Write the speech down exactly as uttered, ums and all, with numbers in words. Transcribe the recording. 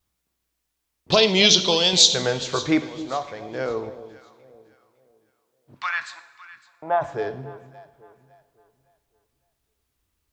Playing musical instruments for people is nothing new. But it's a method